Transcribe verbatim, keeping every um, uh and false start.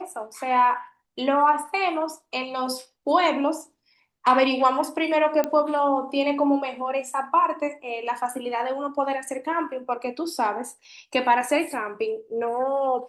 eso. O sea, lo hacemos en los pueblos. Averiguamos primero qué pueblo tiene como mejor esa parte, eh, la facilidad de uno poder hacer camping, porque tú sabes que para hacer camping no